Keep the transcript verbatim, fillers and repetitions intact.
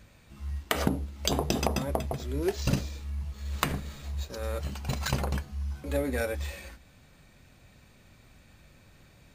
Right, it's loose. So there we got it.